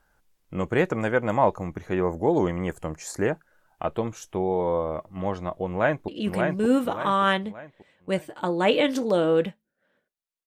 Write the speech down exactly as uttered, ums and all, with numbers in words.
Но при этом, наверное, мало кому приходило в голову, и мне в том числе, о том, что можно онлайн... You can move on with a lightened load